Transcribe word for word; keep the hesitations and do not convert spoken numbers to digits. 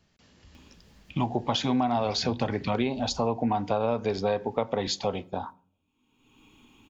L'ocupació humana del seu territori està documentada des d'època prehistòrica.